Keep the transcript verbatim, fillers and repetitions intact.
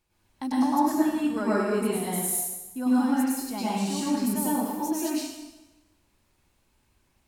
And ultimately grow your business. Your host, James Short himself, also